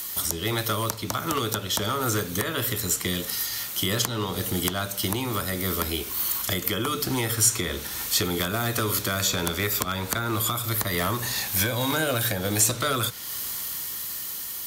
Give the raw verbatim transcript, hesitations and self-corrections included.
מחזירים את האות, קיבלנו את הרישיון הזה דרך יחזקאל, כי יש לנו את מגילת קינים והגה והי. ההתגלות מיחזקאל, שמגלה את העובדה שהנביא אפרים כאן נוכח וקיים, ואומר לכם ומספר לכם